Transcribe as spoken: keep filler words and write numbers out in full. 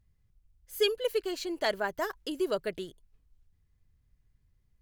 Simplification తర్వాత ఇది ఒకటి.